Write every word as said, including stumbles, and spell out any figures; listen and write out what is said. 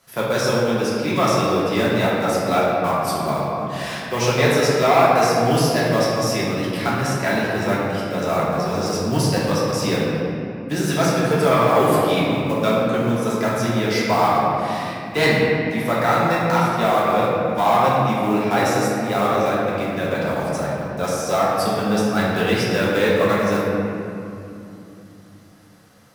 Verbesserungen des Klimas resultieren, ja, das bleibt abzuwarten. Doch schon jetzt ist klar, es muss etwas passieren und ich kann es ehrlich gesagt nicht mehr sagen. Also es muss etwas passieren. Wissen Sie was, wir können es aber aufgeben und dann können wir uns das Ganze hier sparen. Denn die vergangenen acht Jahre waren die wohl heißesten Jahre seit Beginn der Wetteraufzeichnung. Das sagt zumindest ein Bericht der Weltorganisation